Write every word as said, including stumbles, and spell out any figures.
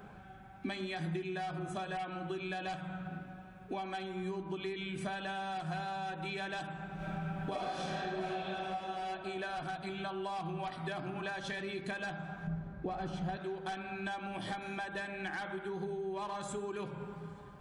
من يهد الله فلا مضل له ومن يضلل فلا هادي له وأشهد أن لا إله إلا الله وحده لا شريك له وأشهد أن محمدًا عبده ورسوله